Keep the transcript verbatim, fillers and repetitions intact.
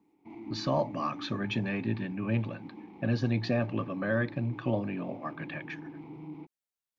The salt box originated in New England and is an example of American colonial architecture.